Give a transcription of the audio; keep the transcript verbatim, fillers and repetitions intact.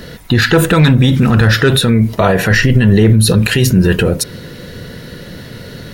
Die Stiftungen bieten Unterstützung bei verschiedenen Lebens- und Krisensituationen.